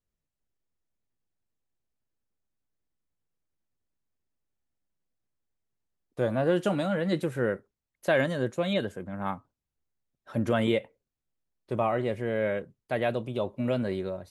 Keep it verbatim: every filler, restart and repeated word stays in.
对，那就证明人家就是在人家的专业的水平上很专业，对吧？而且是大家都比较公认的一个